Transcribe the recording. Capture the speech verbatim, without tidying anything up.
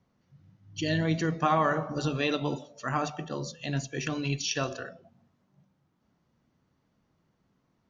Generator power was available for hospitals and a special needs shelter.